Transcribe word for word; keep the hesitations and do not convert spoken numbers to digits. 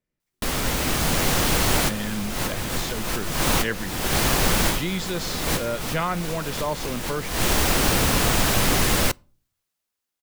And that is so true every day. Jesus, uh, John warned us also in First